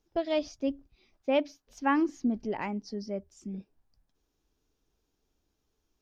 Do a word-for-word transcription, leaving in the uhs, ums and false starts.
berechtigt, selbst Zwangsmittel einzusetzen.